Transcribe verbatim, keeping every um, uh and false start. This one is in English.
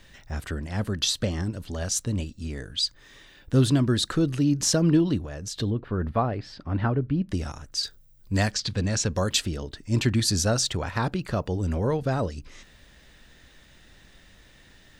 after an average span of less than eight years. Those numbers could lead some newlyweds to look for advice on how to beat the odds. Next, Vanessa Barchfield introduces us to a happy couple in Oro Valley